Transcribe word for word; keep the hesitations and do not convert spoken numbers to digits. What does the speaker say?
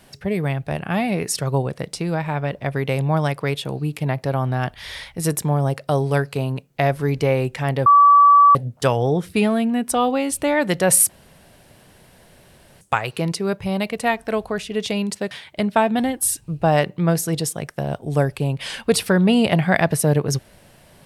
It's pretty rampant. I struggle with it too. I have it every day. More like Rachel, we connected on that. Is it's more like a lurking everyday kind of a dull feeling that's always there that does spike into a panic attack that'll force you to change the in five minutes, but mostly just like the lurking, which for me in her episode, it was